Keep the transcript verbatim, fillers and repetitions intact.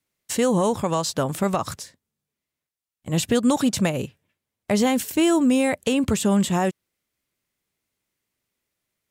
veel hoger was dan verwacht. En er speelt nog iets mee. Er zijn veel meer eenpersoonshuizen